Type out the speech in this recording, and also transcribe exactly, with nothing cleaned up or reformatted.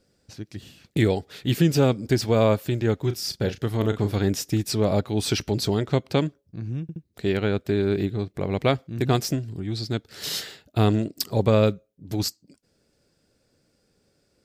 Das ist wirklich... Ja, ich finde es, das war, finde ich, ein gutes Beispiel von einer Konferenz, die zwar auch große Sponsoren gehabt haben. Mhm. Karriere, Ego, bla bla bla, mhm. die ganzen, Usersnap. Ähm, aber wo es